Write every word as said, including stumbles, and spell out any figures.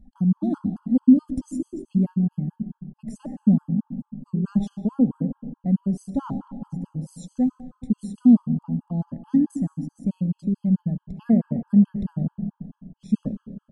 A monk had moved to seize the young man, except one, who rushed forward and was stopped as though struck to stone by Father Anselm, saying to him in a terrible undertone, "Shoot,